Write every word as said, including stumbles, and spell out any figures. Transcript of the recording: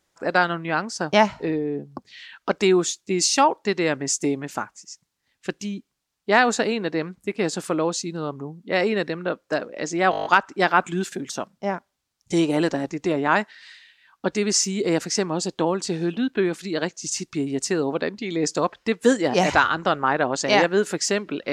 at der er nogle nuancer. Ja. Øh, og det er jo det er sjovt, det der med stemme faktisk. Fordi jeg er jo så en af dem, det kan jeg så få lov at sige noget om nu. Jeg er en af dem, der, der altså jeg er jo ret, jeg er ret lydfølsom. Ja. Det er ikke alle, der er det, der jeg. Og det vil sige, at jeg for eksempel også er dårlig til at høre lydbøger, fordi jeg rigtig tit bliver irriteret over, hvordan de er læst op. Det ved jeg, ja. At der er andre end mig, der også er. Ja. Jeg ved for eksempel,